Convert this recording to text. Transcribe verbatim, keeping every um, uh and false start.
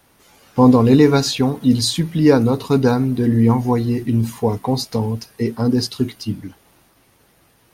Pendant l'élévation, il supplia Notre-Dame de lui envoyer une foi constante et indestructible.